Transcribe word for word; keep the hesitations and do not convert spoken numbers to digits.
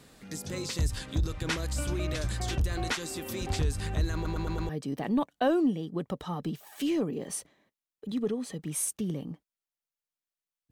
This patience, you looking much sweeter, stripped down to just your features, and I'm, I'm, I'm, I'm I do that. Not only would Papa be furious, but you would also be stealing.